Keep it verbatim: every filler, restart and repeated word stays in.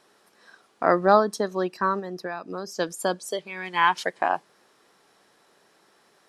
are relatively common throughout most of sub-Saharan Africa.